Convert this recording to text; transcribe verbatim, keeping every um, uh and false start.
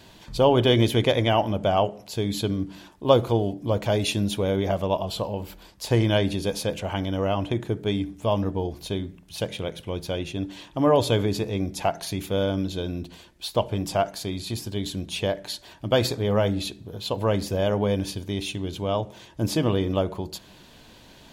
So all we're doing is we're getting out and about to some local locations where we have a lot of sort of teenagers, et cetera, hanging around who could be vulnerable to sexual exploitation. And we're also visiting taxi firms and stopping taxis just to do some checks and basically raise, sort of raise their awareness of the issue as well. And similarly in local... T-